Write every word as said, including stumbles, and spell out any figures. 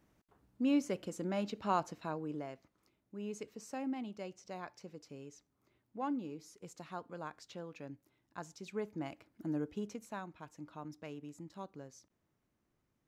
Music is a major part of how we live. We use it for so many day-to-day activities. One use is to help relax children, as it is rhythmic and the repeated sound pattern calms babies and toddlers.